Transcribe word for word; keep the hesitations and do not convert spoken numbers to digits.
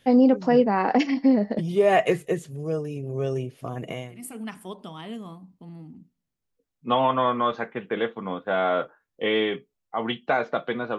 I need to play that. Yeah, it's it's really, really fun. And ¿Tienes alguna foto o algo? Como... No, no, no saqué el teléfono. O sea, eh, ahorita hasta apenas